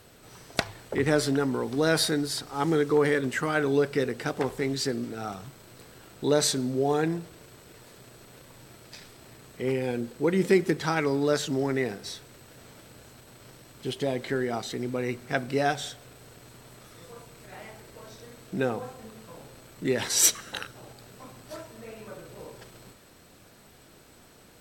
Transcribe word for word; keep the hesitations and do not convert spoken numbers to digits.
It has a number of lessons. I'm going to go ahead and try to look at a couple of things in uh, lesson one. And what do you think the title of lesson one is? Just out of curiosity. Anybody have a guess? Can I ask a question? No. Yes. What's the name of the book?